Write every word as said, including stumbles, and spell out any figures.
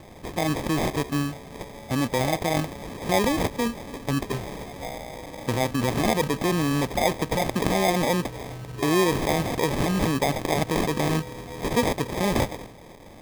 beim Frühstücken eine Burger, eine Liste und ich. Wir werden gerade beginnen mit aufgeklappten Eiern und, oh, das ist Menschenbastard, frisch gepresst.